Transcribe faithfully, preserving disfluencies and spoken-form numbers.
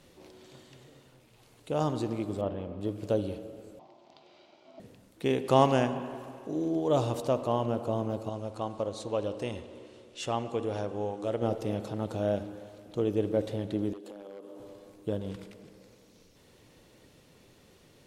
क्या हम ज़िंदगी गुजार रहे हैं, मुझे बताइए। कि काम है, पूरा हफ्ता काम है काम है काम है काम पर सुबह जाते हैं, शाम को जो है वो घर में आते हैं, खाना खाया, थोड़ी देर बैठे हैं, टीवी देखे हैं, और यानी